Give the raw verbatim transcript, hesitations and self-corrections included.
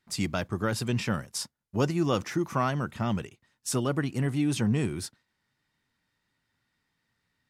To you by Progressive Insurance. Whether you love true crime or comedy, celebrity interviews or news,